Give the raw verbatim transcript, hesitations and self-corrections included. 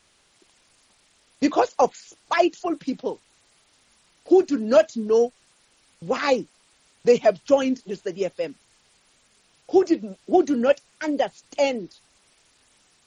Because of spiteful people who do not know why they have joined Lesedi F M, who did who do not understand